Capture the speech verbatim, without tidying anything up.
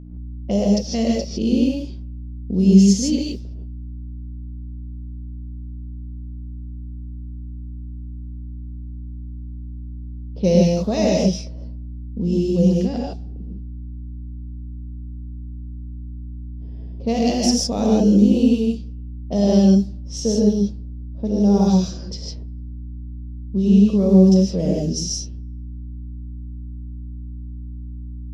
F F E, we sleep. K Quack, we wake up. Kaswani el Silhalacht, we grow with friends.